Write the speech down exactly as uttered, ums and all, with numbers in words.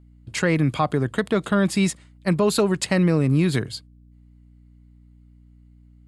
trade in popular cryptocurrencies, and boasts over ten million users.